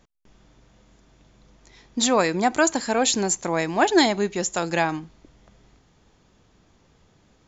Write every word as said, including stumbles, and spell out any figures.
джой у меня просто хороший настрой можно я выпью сто грамм